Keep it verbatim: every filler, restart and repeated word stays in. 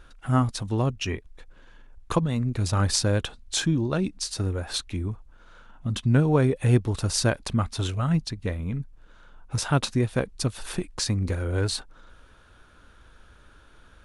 Heart of Logic, coming, as I said, too late to the rescue, and no way able to set matters right again, has had the effect of fixing errors